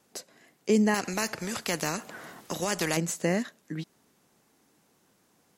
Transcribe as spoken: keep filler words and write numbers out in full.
Ena mac Murchada, roi de Leinster, lui